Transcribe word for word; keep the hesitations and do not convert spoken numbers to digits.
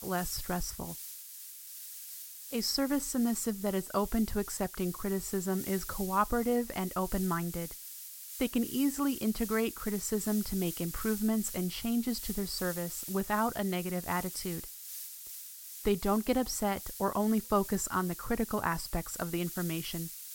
less stressful. A service submissive that is open to accepting criticism is cooperative and open-minded. They can easily integrate criticism to make improvements and changes to their service without a negative attitude. They don't get upset or only focus on the critical aspects of the information,